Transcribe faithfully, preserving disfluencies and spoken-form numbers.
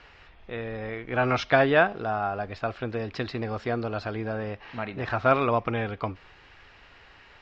Eh, Granovskaya, la, la que está al frente del Chelsea negociando la salida de, de Hazard, lo va a poner con